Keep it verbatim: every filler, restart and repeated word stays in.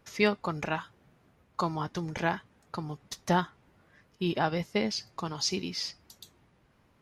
Fio con Ra, como Atum-Ra, como Ptah y, a veces, con Osiris.